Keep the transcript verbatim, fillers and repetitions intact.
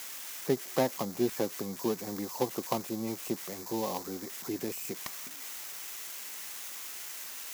feedback on this has been good, and we hope to continue keep and grow our readership.